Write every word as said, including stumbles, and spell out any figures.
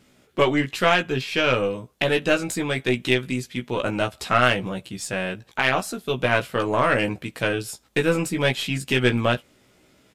But we've tried the show, and it doesn't seem like they give these people enough time, like you said. I also feel bad for Lauren because it doesn't seem like she's given much